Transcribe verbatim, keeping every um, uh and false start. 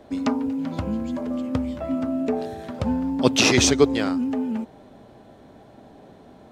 Od dzisiejszego dnia